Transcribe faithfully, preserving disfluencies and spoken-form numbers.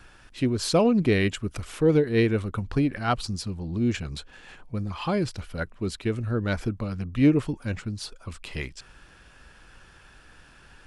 She was so engaged with the further aid of a complete absence of illusions, when the highest effect was given her method by the beautiful entrance of Kate.